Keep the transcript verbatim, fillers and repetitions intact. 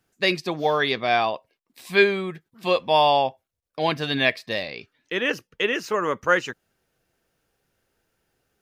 things to worry about. Food, football, on to the next day. It is. It is sort of a pressure.